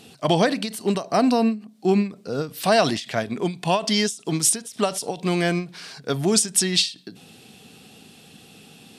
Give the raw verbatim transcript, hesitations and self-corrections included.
Aber heute geht es unter anderem um äh, Feierlichkeiten, um Partys, um Sitzplatzordnungen. Äh, wo sitze ich?